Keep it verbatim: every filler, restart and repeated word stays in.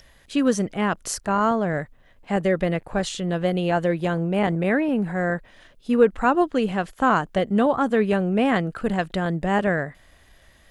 She was an apt scholar. Had there been a question of any other young man marrying her, he would probably have thought that no other young man could have done better.